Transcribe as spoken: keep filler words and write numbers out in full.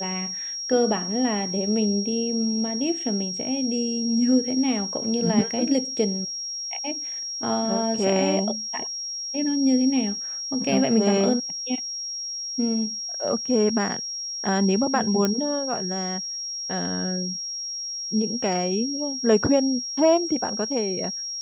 là cơ bản là để mình đi Maldives là mình sẽ đi như thế nào, cũng như là cái Ừm. lịch trình sẽ ờ, sẽ ở OK. tại đấy nó như thế nào. OK, vậy mình cảm ơn OK. bạn nha. Ừm. OK bạn. À, nếu mà bạn Ừm. muốn, ơ, gọi là, ờ, những cái, ơ, lời khuyên thêm thì bạn có thể, ờ